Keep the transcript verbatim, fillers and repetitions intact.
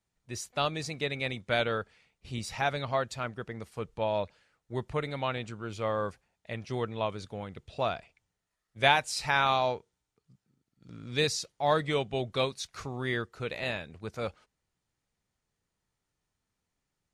This thumb isn't getting any better. He's having a hard time gripping the football. We're putting him on injured reserve, and Jordan Love is going to play. That's how this arguable GOAT's career could end, with a